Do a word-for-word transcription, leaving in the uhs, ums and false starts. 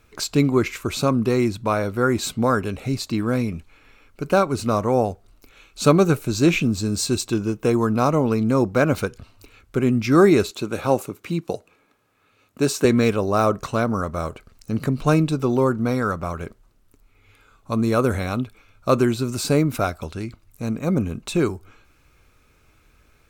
extinguished for some days by a very smart and hasty rain. But that was not all. Some of the physicians insisted that they were not only no benefit, but injurious to the health of people. This they made a loud clamor about, and complained to the Lord Mayor about it. On the other hand, others of the same faculty, and eminent too,